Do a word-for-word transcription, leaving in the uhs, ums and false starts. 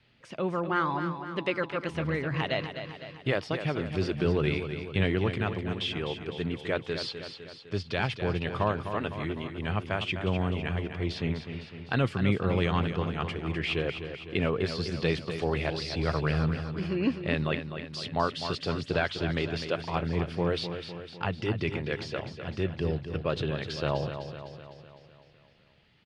overwhelm the bigger purpose of where you're headed. Yeah, it's like having visibility. You know, you're looking out the windshield, but then you've got this this dashboard in your car in front of you. You, you know how fast you're going, you know how you're pacing. I know for me, early on in building EntreLeadership, you know, this was the days before we had a C R M mm-hmm. and like, like smart systems that actually made this stuff automated for us. I did dig into Excel. I did build the budget in Excel.